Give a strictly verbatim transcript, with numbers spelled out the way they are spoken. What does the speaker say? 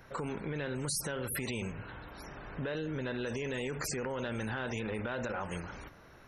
من المستغفرين بل من الذين يكثرون من هذه العبادة العظيمة.